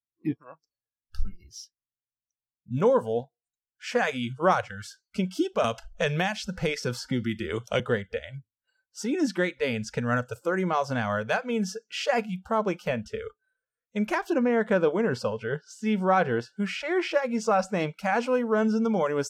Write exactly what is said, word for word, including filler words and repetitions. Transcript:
Mm-hmm. Please. Norval, Shaggy, Rogers can keep up and match the pace of Scooby-Doo, a Great Dane. Seeing as Great Danes can run up to thirty miles an hour, that means Shaggy probably can too. In Captain America the Winter Soldier, Steve Rogers, who shares Shaggy's last name, casually runs in the morning with